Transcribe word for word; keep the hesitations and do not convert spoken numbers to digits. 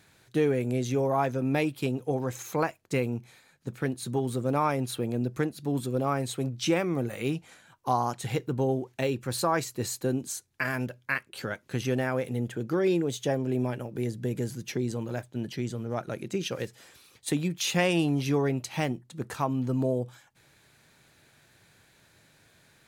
doing is you're either making or reflecting the principles of an iron swing. And the principles of an iron swing generally are to hit the ball a precise distance and accurate, because you're now hitting into a green, which generally might not be as big as the trees on the left and the trees on the right, like your tee shot is. So you change your intent to become the more